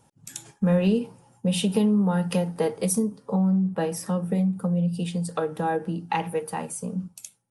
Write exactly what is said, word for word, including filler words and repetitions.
Marie, Michigan market that isn't owned by Sovereign Communications or Darby Advertising.